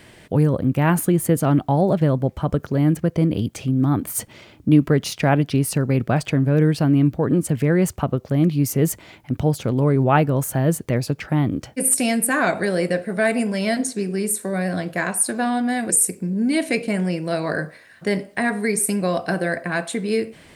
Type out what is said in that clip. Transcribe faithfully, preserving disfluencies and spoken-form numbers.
Oil and gas leases on all available public lands within eighteen months. Newbridge Strategy surveyed Western voters on the importance of various public land uses, and pollster Lori Weigel says there's a trend. It stands out, really, that providing land to be leased for oil and gas development was significantly lower than every single other attribute.